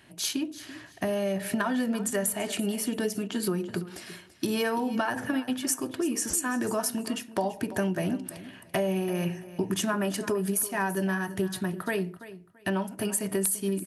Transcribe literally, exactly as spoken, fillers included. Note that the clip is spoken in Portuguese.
é, final de dois mil e dezessete, início de dois mil e dezoito. E eu basicamente escuto isso, sabe? Eu gosto muito de pop também. É, ultimamente eu tô viciada na Tate McRae. Eu não tenho certeza se